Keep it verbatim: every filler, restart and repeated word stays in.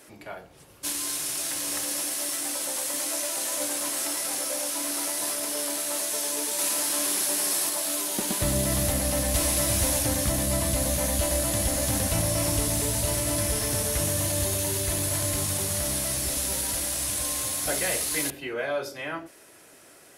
Okay. Okay, it's been a few hours now.